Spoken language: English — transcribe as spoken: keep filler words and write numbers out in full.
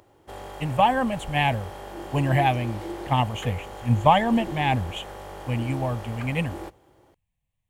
Environments matter when you're having conversations. Environment matters when you are doing an interview.